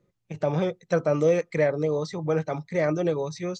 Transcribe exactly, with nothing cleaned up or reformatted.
estamos eh, tratando de crear negocios, bueno, estamos creando negocios